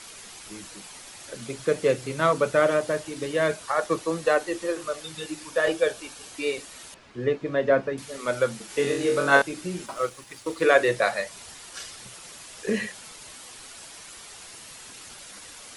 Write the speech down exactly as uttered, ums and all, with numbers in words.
जी, जी। दिक्कत क्या थी ना, वो बता रहा था कि भैया खा तो तुम जाते थे, मम्मी मेरी कुटाई करती थी कि लेके मैं जाता ही, मतलब तेरे लिए बनाती थी और तू किसको खिला देता है।